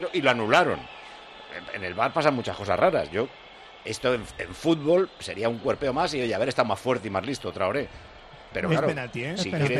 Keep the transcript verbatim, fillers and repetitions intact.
y lo anularon. En el V A R pasan muchas cosas raras. Yo esto en, en fútbol sería un cuerpeo más y oye, haber estado más fuerte y más listo, Traoré. Pero es claro, penalti, ¿eh? Si quiere,